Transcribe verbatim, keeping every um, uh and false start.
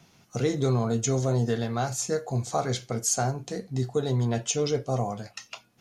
Ridono le giovani dell'Emazia con fare sprezzante di quelle minacciose parole.